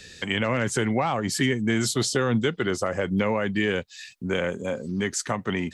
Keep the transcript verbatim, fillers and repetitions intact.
You know, and I said, wow, you see, this was serendipitous. I had no idea that uh, Nick's company